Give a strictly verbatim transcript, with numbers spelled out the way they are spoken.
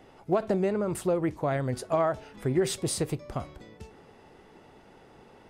what the minimum flow requirements are for your specific pump.